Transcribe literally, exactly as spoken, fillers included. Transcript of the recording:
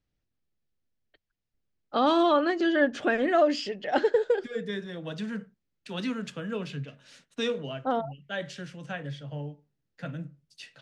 哦，那就是纯肉食者。对对对，我就是我就是纯肉食者，所以我我哦在吃蔬菜的时候，可能